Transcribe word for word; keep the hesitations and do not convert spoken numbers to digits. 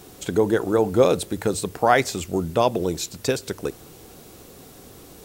to go get real goods because the prices were doubling statistically.